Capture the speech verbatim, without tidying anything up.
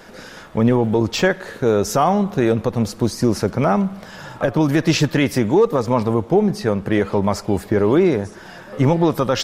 У него был чек, саунд, и он потом спустился к нам. Это был две тысячи третий год, возможно, вы помните, он приехал в Москву впервые. Ему было тогда